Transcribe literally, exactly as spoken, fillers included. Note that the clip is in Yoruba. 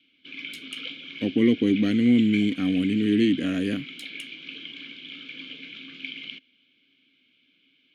Ọ̀pọ̀lọpọ̀ ìgbà ni wọ́n mi àwọn nínú eré ìdárayá.